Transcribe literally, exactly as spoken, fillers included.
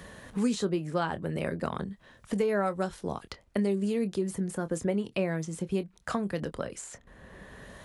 We shall be glad when they are gone, for they are a rough lot, and their leader gives himself as many airs as if he had conquered the place.